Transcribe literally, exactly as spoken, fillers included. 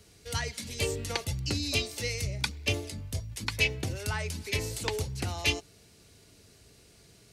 Life is not easy. Life is so tough.